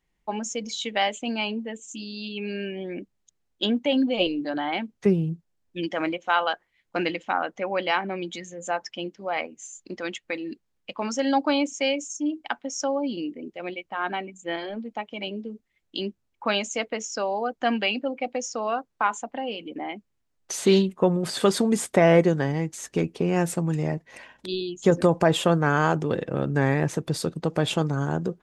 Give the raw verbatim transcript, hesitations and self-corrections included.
como se eles estivessem ainda se hum, entendendo, né? Sim. Então ele fala, quando ele fala, teu olhar não me diz exato quem tu és. Então, tipo, ele, é como se ele não conhecesse a pessoa ainda. Então ele tá analisando e tá querendo em- conhecer a pessoa também pelo que a pessoa passa para ele, né? Sim, como se fosse um mistério, né? Diz que quem é essa mulher que eu Isso. tô apaixonado, eh, né? Essa pessoa que eu tô apaixonado.